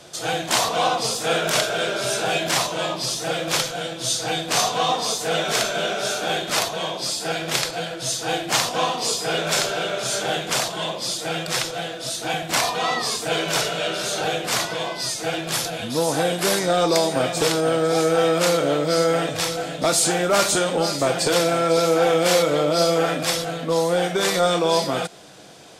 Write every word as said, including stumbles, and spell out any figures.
نهنده علامته مسیرت امته نهنده علامته